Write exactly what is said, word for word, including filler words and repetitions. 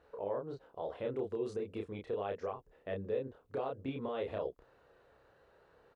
arms, I'll handle those they give me till I drop, and then God be my help.